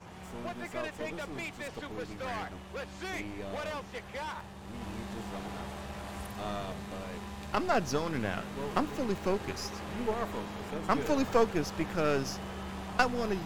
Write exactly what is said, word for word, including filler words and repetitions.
What's it gonna take to beat this superstar? Let's see we, uh, what else you got. We, we just zoning out. Uh, but I'm not zoning out. Well, I'm fully focused. You are focused. That's I'm good. fully focused because I want to